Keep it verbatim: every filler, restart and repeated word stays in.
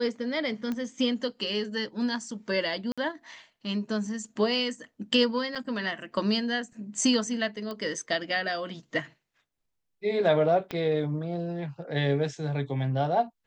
puedes tener. Entonces siento que es de una super ayuda. Entonces, pues, qué bueno que me la recomiendas. Sí o sí la tengo que descargar ahorita. Sí, la verdad que mil eh, veces recomendada.